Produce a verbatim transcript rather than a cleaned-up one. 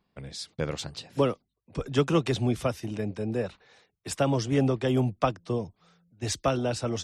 Pedro Sánchez. Bueno, yo creo que es muy fácil de entender. Estamos viendo que hay un pacto de espaldas a los